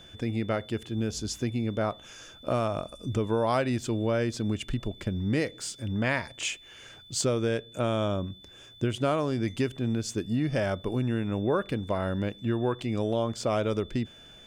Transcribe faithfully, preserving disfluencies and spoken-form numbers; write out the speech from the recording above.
Thinking about giftedness is thinking about uh, the varieties of ways in which people can mix and match so that um, there's not only the giftedness that you have, but when you're in a work environment, you're working alongside other people.